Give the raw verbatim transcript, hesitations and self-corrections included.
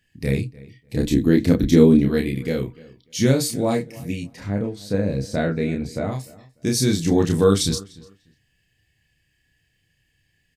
day. Got you a great cup of joe and you're ready to go. Just like the title says, Saturday in the South. This is Georgia Versus.